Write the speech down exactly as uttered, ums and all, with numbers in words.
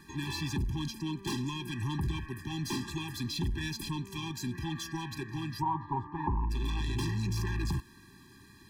Pussies at punch drunk on love and humped up with bums and clubs and cheap ass chump thugs and punk scrubs that run drugs. Those fans to lie and satisfied.